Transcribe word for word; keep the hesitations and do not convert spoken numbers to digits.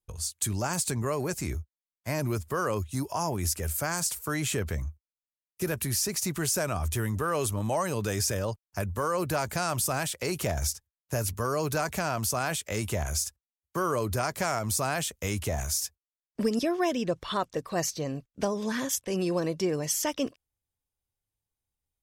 to last and grow with you. And with Burrow, you always get fast, free shipping. Get up to sixty percent off during Burrow's Memorial Day sale at burrow.com slash ACAST. That's burrow.com slash ACAST. burrow.com slash ACAST. When you're ready to pop the question, the last thing you want to do is second